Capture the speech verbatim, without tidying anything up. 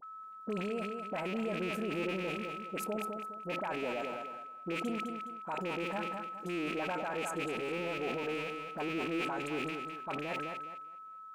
तो ये पहली या दूसरी हीयरिंग में इसको निपटा दिया जाता है। लेकिन आपने देखा कि लगातार इसकी जो हीयरिंग है वो हो रही है, कल भी हुई, आज भी हुई, अब नेक्स्ट